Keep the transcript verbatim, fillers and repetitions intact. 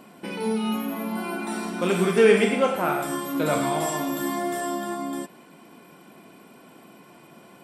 कहले गुरुदेव एमिति कथा कहला हां